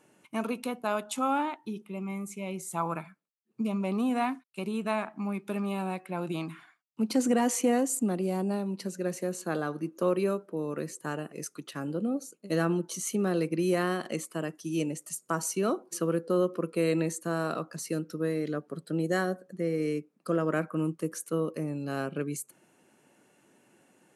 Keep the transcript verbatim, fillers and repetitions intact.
Enriqueta Ochoa y Clemencia Isaura. Bienvenida, querida, muy premiada Claudina. Muchas gracias, Mariana. Muchas gracias al auditorio por estar escuchándonos. Me da muchísima alegría estar aquí en este espacio, sobre todo porque en esta ocasión tuve la oportunidad de colaborar con un texto en la revista